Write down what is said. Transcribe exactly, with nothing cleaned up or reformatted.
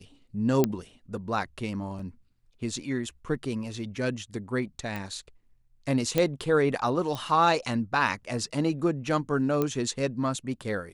nobly, the black came on, his ears pricking as he judged the great task, and his head carried a little high and back as any good jumper knows his head must be carried.